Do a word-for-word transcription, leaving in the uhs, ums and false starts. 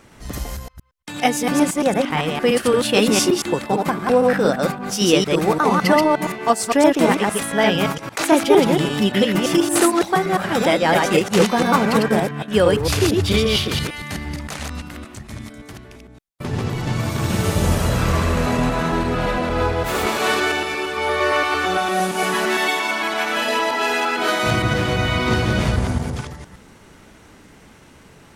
S B S 电台推出全新普通话播客《解读澳洲 Australia Explained》，在这里你可以轻松欢快地了解有关澳洲的有趣知识。